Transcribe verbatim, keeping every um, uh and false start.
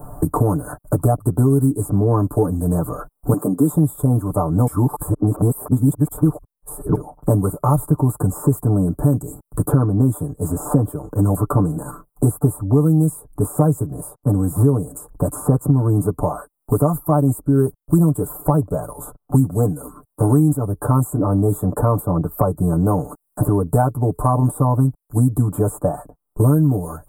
The corner. Adaptability is more important than ever. When conditions change without no and with obstacles consistently impending, determination is essential in overcoming them. It's this willingness, decisiveness, and resilience that sets Marines apart. With our fighting spirit, we don't just fight battles, we win them. Marines are the constant our nation counts on to fight the unknown, and through adaptable problem solving, we do just that. Learn more